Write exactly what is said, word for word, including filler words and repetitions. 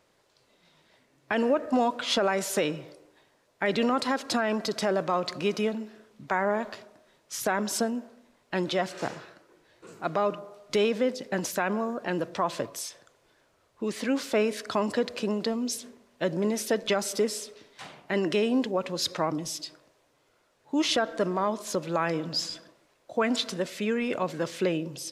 And what more shall I say? I do not have time to tell about Gideon, Barak, Samson, and Jephthah, about David and Samuel and the prophets, who through faith conquered kingdoms, administered justice, and gained what was promised, who shut the mouths of lions, quenched the fury of the flames,